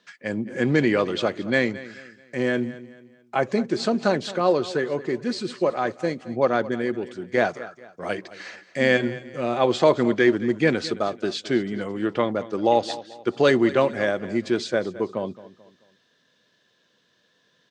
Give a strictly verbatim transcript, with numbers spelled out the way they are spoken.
and, and many others I could name. And I think that sometimes scholars say, okay, this is what I think from what I've been able to gather, right? And uh, I was talking with David McGinnis about this too. You know, you're talking about the lost, the play we don't have, and he just had a book on